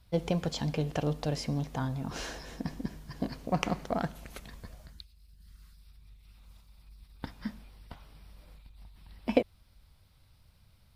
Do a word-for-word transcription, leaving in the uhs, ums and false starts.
Nel tempo c'è anche il traduttore simultaneo. Buona pace.